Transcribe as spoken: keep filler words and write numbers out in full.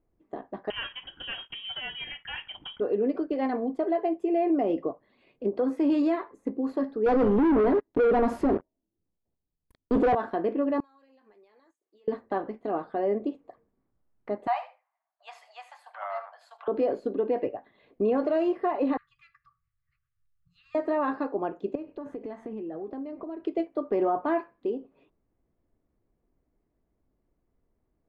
Está- Las el único que gana mucha plata en Chile es el médico. Entonces ella se puso a estudiar en línea programación y trabaja de programadora en las mañanas y en las tardes trabaja de dentista. ¿Cachai? Y, eso- y esa es su propia, su propia, su propia pega. Mi otra hija es ella trabaja como arquitecto, hace clases en la U también como arquitecto, pero aparte